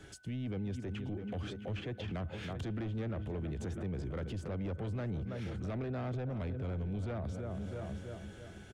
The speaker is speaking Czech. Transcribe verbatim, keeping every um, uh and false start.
ve městečku Ošečna, přibližně na polovině cesty mezi Vratislaví a Poznaní. Za Mlynářem, majitelem muzea.